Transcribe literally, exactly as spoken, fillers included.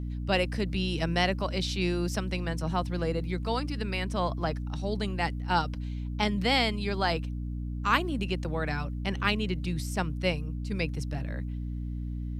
but it could be a medical issue, something mental health related. You're going through the mantle, like holding that up. And then you're like, I need to get the word out and I need to do something to make this better.